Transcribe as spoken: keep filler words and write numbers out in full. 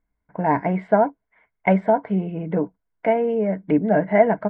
Hoặc là a sốt. a sốt thì được cái điểm lợi thế là có